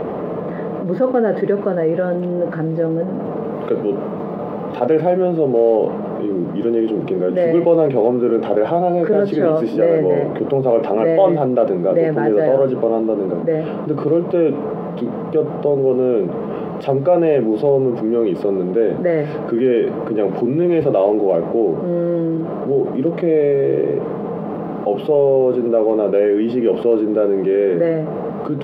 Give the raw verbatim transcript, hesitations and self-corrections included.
무섭거나 두렵거나 이런 감정은? 그러니까 뭐 다들 살면서 뭐 이런 얘기 좀 웃긴가요? 네. 죽을 뻔한 경험들은 다들 하나씩 그렇죠. 있으시잖아요. 네, 뭐 네. 교통사고를 당할 네. 뻔한다든가 네, 높은 데서 떨어질 뻔한다든가. 네. 근데 그럴 때 느꼈던 거는 잠깐의 무서움은 분명히 있었는데 네. 그게 그냥 본능에서 나온 것 같고 음. 뭐 이렇게 없어진다거나 내 의식이 없어진다는 게 네.